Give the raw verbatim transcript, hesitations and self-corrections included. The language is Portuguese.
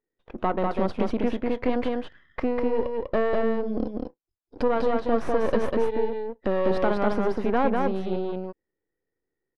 está dentro dos nossos princípios, porque queremos que um, toda a gente possa aceder, uh, estar nas nossas atividades e